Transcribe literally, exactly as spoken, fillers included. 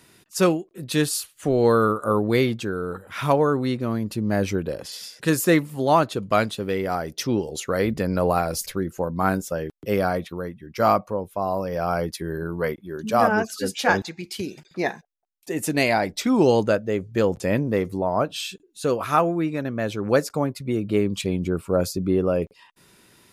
So just for our wager, how are we going to measure this? Because they've launched a bunch of A I tools, right? In the last three, four months, like A I to write your job profile, A I to write your job. No, it's just ChatGPT. Yeah. It's an A I tool that they've built in, they've launched. So how are we going to measure what's going to be a game changer for us to be like,